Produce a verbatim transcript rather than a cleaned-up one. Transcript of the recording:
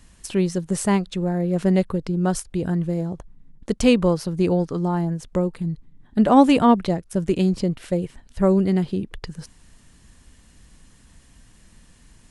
mysteries of the sanctuary of iniquity must be unveiled, the tables of the old alliance broken, and all the objects of the ancient faith thrown in a heap to the